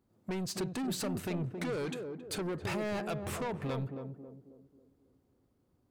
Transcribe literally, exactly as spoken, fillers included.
means to do something good to repair a problem